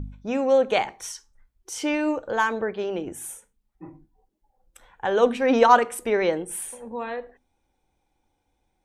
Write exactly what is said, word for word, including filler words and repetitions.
you will get two Lamborghinis, a luxury yacht experience. What?